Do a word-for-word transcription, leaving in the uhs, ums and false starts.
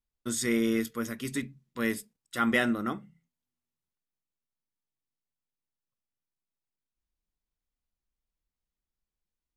Entonces, pues aquí estoy pues chambeando, ¿no?